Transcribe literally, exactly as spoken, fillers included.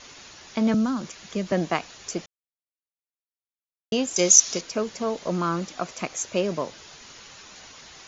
an amount given back to uses the total amount of tax payable.